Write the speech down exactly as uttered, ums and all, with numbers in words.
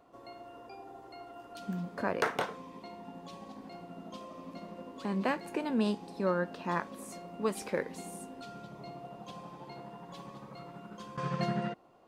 and cut it. And that's gonna make your cat's whiskers.